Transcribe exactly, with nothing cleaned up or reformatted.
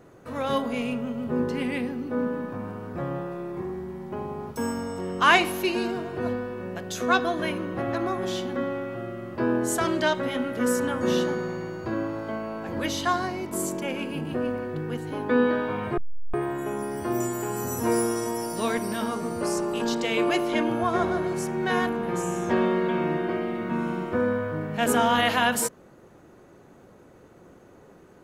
Growing dim, I feel a troubling emotion summed up in this notion: I wish I'd stayed with him. Lord knows each day with him was madness, as I have